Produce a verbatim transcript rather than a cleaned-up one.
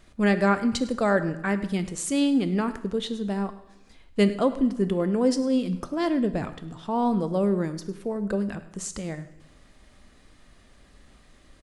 When I got into the garden, I began to sing and knock the bushes about, then opened the door noisily and clattered about in the hall and the lower rooms before going up the stair.